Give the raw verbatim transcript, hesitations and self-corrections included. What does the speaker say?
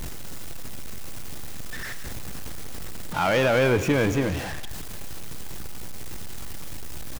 A ver, a ver, decime, decime.